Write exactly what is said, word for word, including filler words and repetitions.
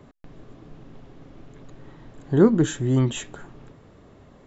любишь винчик